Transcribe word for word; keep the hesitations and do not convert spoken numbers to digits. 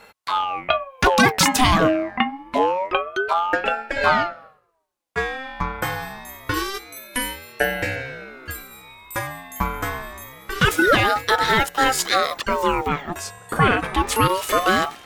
Foxtail. If you have a half-past head with your mouth, Quack gets ready for bed.